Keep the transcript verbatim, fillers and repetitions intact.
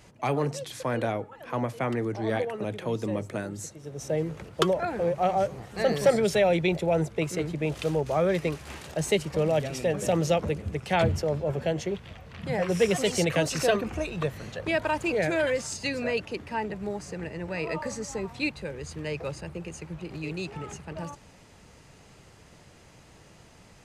I wanted to find out how my family would react when I told them my plans. These are the same. I'm not, I mean, I, I, some, some people say, oh, you've been to one big city, you've been to them all, but I really think a city to a large extent sums up the, the character of, of a country. Yeah, the biggest city in the country is completely different. Jane. Yeah, but I think yeah. tourists do make it kind of more similar in a way. Because there's so few tourists in Lagos, I think it's a completely unique and it's a fantastic...